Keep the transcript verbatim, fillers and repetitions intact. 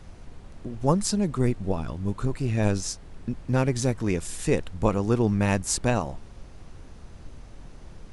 Once in a great while, Mukoki has n- not exactly a fit, but a little mad spell.